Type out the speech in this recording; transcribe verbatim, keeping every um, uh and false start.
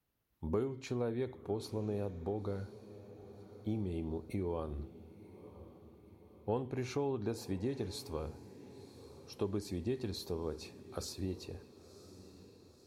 Был человек, посланный от Бога, имя ему Иоанн. Он пришел для свидетельства, чтобы свидетельствовать о свете,